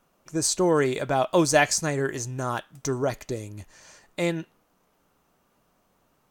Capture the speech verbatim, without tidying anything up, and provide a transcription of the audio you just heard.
the story about, oh, Zack Snyder is not directing. And